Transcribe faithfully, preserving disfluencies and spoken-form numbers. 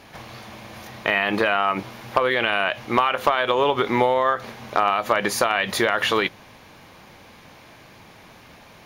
And um, probably going to modify it a little bit more uh, if I decide to actually